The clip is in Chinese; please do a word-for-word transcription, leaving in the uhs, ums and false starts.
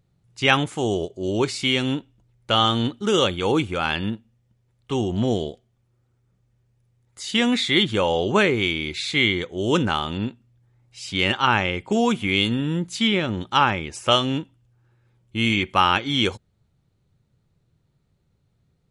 将赴吴兴，登乐游原。杜牧。青史有味是无能，闲爱孤云敬爱僧。欲把一